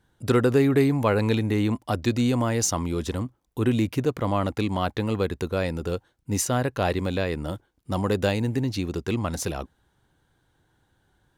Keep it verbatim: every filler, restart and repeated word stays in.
ദൃഢതയുടെയും വഴങ്ങലിന്റെയും അദ്വിതീയമായ സംയോജനം ഒരു ലിഖിത പ്രമാണത്തിൽ മാറ്റങ്ങൾ വരുത്തുക എന്നത് നിസ്സാരകാര്യമല്ല എന്ന് നമ്മുടെ ദൈനംദിന ജീവിതത്തിൽ മനസ്സിലാകും.